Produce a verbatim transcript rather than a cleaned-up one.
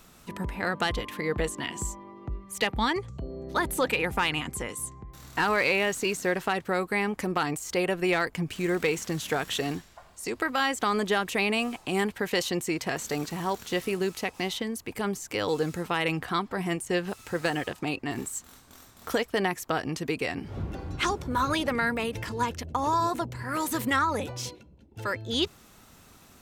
to prepare a budget for your business. Step one, let's look at your finances. Our A S E certified program combines state-of-the-art computer-based instruction, supervised on-the-job training, and proficiency testing to help Jiffy Lube technicians become skilled in providing comprehensive preventative maintenance. Click the next button to begin. Help Molly the Mermaid collect all the pearls of knowledge. For each